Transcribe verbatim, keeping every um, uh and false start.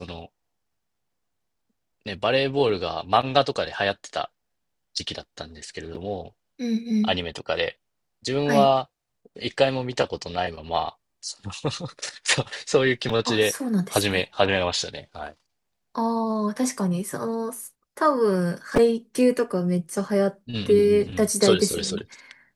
その、ね、バレーボールが漫画とかで流行ってた時期だったんですけれども、うんうん。アニメとかで。自分はい。は一回も見たことないまま、そのそう、そういう気持ちあ、でそうなんです始め、ね。始めましたね。はい。ああ、確かに、その、多分、配給とかめっちゃ流行っうんうんうんうてたん。時代そうです、そうです、そうですよね。です。